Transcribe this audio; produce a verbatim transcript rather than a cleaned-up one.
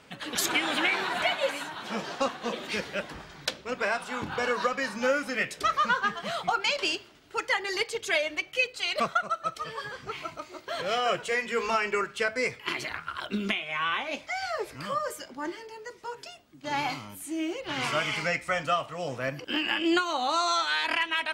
Excuse me? Well, perhaps you'd better rub his nose in it. Or maybe put down a litter tray in the kitchen. Oh, change your mind, old chappie. Uh, may I? Oh, of course. Oh. One hand on the body. That's oh. it. Decided to make friends after all, then? No, I ran out of